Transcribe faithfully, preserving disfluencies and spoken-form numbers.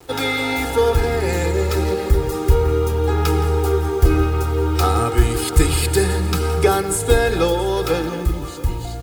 Hab ich dich denn ganz verloren?